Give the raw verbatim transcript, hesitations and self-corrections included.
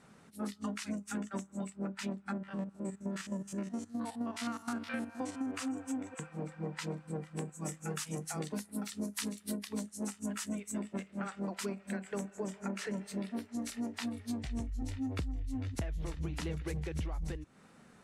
Every lyric a dropping.